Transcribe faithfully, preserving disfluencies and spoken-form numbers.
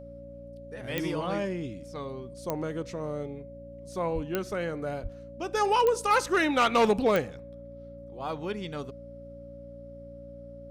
Yeah, maybe only right. so. So Megatron. So you're saying that, but then why would Starscream not know the plan? Why would he know the?